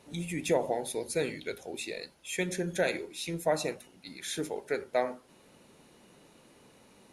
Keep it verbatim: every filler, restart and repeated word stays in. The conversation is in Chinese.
依据教皇所赠予的头衔，宣称占有新发现土地是否正当。